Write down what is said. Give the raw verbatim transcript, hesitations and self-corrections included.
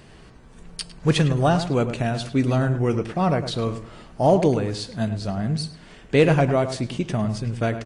which in the last webcast we learned were the products of aldolase enzymes, beta-hydroxyketones, in fact,